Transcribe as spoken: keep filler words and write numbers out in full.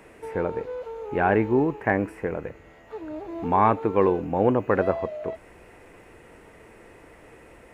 ಹೇಳದೆ, ಯಾರಿಗೂ ಥ್ಯಾಂಕ್ಸ್ ಹೇಳದೆ, ಮಾತುಗಳು ಮೌನ ಪಡೆದ ಹೊತ್ತು